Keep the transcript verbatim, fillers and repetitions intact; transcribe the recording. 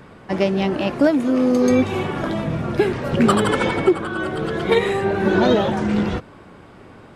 Ganyang eklevu. Halo.